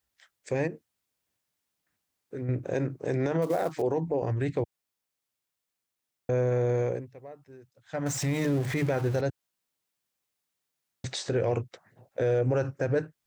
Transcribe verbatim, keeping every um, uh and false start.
فاهم؟ إن إن إنما بقى في أوروبا وأمريكا، آه أنت بعد خمس سنين وفي بعد ثلاث تشتري أرض، آه مرتبات